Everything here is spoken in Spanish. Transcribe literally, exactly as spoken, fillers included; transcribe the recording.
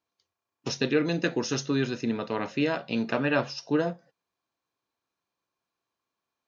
Posteriormente cursó estudios de cinematografía en cámara oscura